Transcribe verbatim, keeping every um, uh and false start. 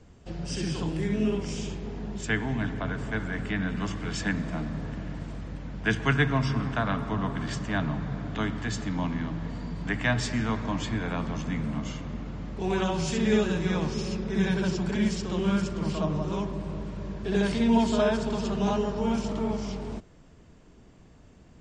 Si son dignos, según el parecer de quienes los presentan, después de consultar al pueblo cristiano, doy testimonio de que han sido considerados dignos. Con el auxilio de Dios y de Jesucristo nuestro Salvador, elegimos a estos hermanos nuestros